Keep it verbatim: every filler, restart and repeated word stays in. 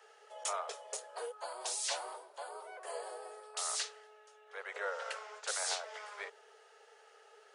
Uh. Uh. Baby girl, tell me how you fit.